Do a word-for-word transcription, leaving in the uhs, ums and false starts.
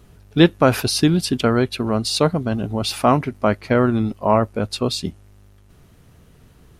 Led by facility director Ron Zuckerman and was founded by Carolyn R. Bertozzi.